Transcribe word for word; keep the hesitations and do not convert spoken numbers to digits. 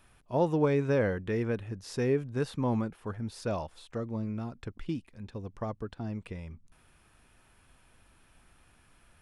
All the way there, David had saved this moment for himself, struggling not to peek until the proper time came.